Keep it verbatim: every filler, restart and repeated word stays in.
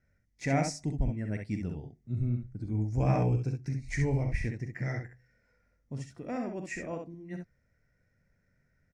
час тупо мне накидывал. Uh-huh. Я такой, вау, это ты чё вообще, ты как? Он такой, а, вот, вот мне...